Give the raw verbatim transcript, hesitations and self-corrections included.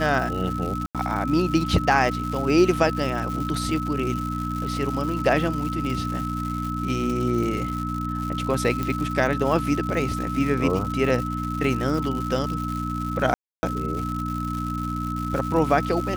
uhum. a minha identidade, então ele vai ganhar, eu vou torcer por ele. O ser humano engaja muito nisso, né? E a gente consegue ver que os caras dão a vida pra isso, né? Vive a vida uhum. inteira treinando, lutando pra, pra provar que é o melhor.